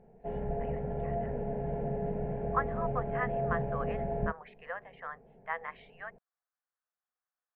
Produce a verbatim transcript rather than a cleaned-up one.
بیان می‌کردند. آنها با طرح مسائل و مشکلاتشان در نشریات